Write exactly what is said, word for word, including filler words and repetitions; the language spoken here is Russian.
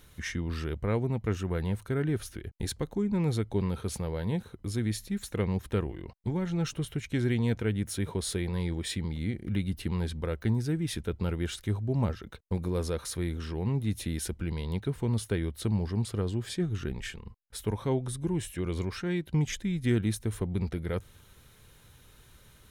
уже право на проживание в королевстве и спокойно на законных основаниях завести в страну вторую. Важно, что с точки зрения традиций Хосейна и его семьи, легитимность брака не зависит от норвежских бумажек. В глазах своих жен, детей и соплеменников он остается мужем сразу всех женщин. Сторхаук с грустью разрушает мечты идеалистов об интеграции